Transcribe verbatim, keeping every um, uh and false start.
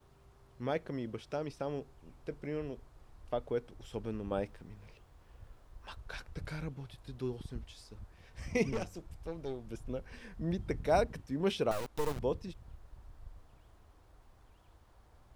майка ми и баща ми само, те примерно това, което, особено майка ми, нали? Ма как така работите до осем часа? И аз опитвам да я обясна. Ми така, като имаш работа, работиш